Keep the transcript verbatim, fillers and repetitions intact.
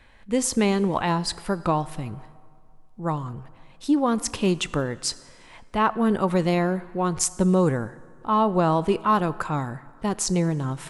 This man will ask for golfing. Wrong. He wants cage birds. That one over there wants the motor. Ah, well, the auto car. That's near enough.